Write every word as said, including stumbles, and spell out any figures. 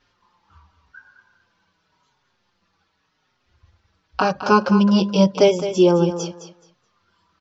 А как мне это сделать?